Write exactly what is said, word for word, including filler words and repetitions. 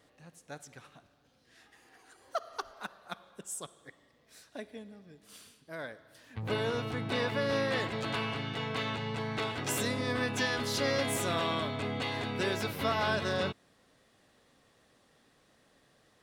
That's that's God. Sorry. I can't help it. All right. We're forgiven. Sing a redemption song. There's a fire that